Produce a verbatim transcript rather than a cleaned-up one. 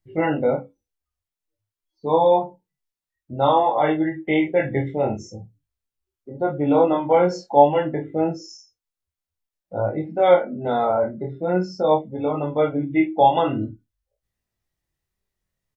different. So now I will take the difference. If the below numbers common difference, uh, if the uh, difference of below number will be common,